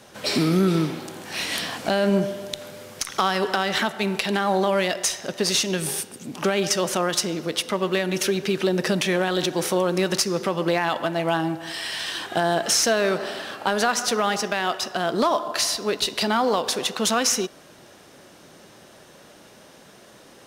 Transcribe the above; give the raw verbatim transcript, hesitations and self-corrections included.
Mm. Um, I, I have been Canal Laureate, a position of great authority, which probably only three people in the country are eligible for, and the other two were probably out when they rang. Uh, so I was asked to write about uh, locks, which, canal locks, which of course I see